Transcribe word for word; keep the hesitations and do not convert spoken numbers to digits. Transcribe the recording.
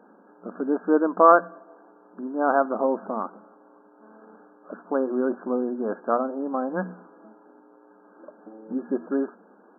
But for this rhythm part, you now have the whole song. Let's play it really slowly together. Start on A minor. Use the three